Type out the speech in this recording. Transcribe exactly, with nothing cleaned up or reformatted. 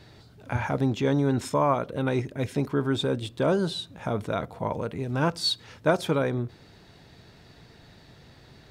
uh, having genuine thought. And I, I think River's Edge does have that quality. And that's, that's what I'm